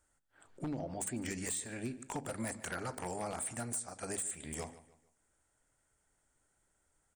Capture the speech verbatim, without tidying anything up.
Un uomo finge di essere ricco per mettere alla prova la fidanzata del figlio.